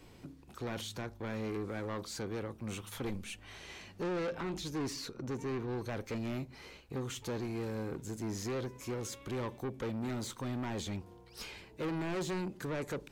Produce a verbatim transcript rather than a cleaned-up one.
claro está que vai, vai logo saber ao que nos referimos. Uh, antes disso, de divulgar quem é, eu gostaria de dizer que ele se preocupa imenso com a imagem. A imagem que vai captar